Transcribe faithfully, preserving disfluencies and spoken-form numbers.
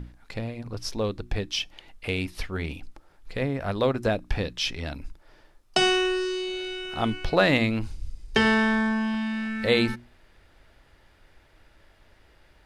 Okay, let's load the pitch A three. Okay, I loaded that pitch in. I'm playing A